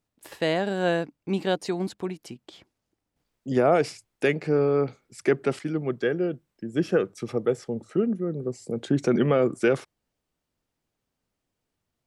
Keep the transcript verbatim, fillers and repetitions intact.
fairere Migrationspolitik? Ja, ich denke, es gäbe da viele Modelle, die sicher zur Verbesserung führen würden, was natürlich dann immer sehr